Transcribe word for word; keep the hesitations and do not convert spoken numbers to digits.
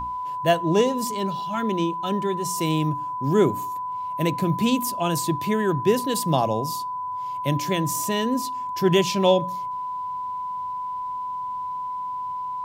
that lives in harmony under the same roof. And it competes on a superior business models and transcends traditional